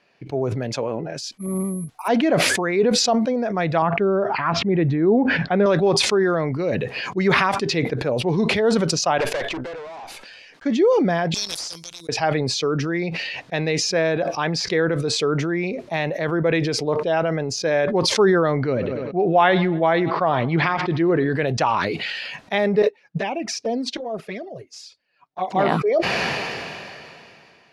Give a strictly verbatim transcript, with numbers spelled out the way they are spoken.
people with mental illness. Mm. I get afraid of something that my doctor asked me to do, and they're like, well, it's for your own good. Well, you have to take the pills. Well, who cares if it's a side effect? You're better off. Could you imagine if somebody was having surgery and they said, I'm scared of the surgery, and everybody just looked at them and said, well, it's for your own good. Well, why are you, why are you crying? You have to do it or you're going to die. And that extends to our families. Our, yeah. our families.